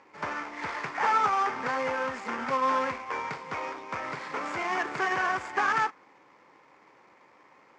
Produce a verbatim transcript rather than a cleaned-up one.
Холодною зимой сердце рассталось.